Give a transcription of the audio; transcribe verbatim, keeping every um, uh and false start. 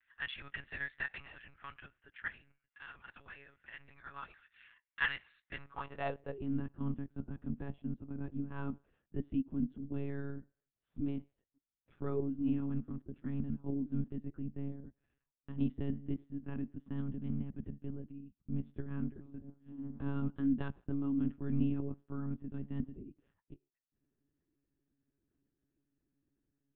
and she would consider stepping out in front of the train um, as a way of ending her life. And it's been pointed out that in that context of that confession, so that you have the sequence where Smith throws Neo in front of the train and holds him physically there, and he says, "This is that is the sound of inevitability, Mister Anderson," um, and that's the moment where Neo affirms his identity.